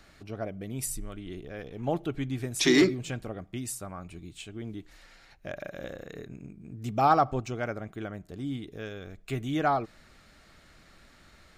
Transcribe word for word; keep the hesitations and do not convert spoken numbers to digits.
giocare benissimo lì, è, è molto più difensivo sì. di un centrocampista Mandžukić, quindi eh, Dybala può giocare tranquillamente lì, eh, Khedira